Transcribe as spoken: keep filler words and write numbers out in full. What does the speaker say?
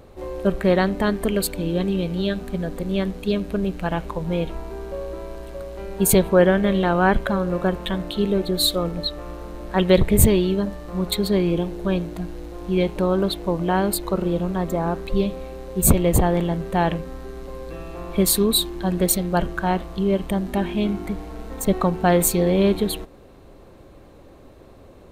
porque eran tantos los que iban y venían que no tenían tiempo ni para comer, y se fueron en la barca a un lugar tranquilo ellos solos. Al ver que se iban, muchos se dieron cuenta, y de todos los poblados corrieron allá a pie y se les adelantaron. Jesús, al desembarcar y ver tanta gente, se compadeció de ellos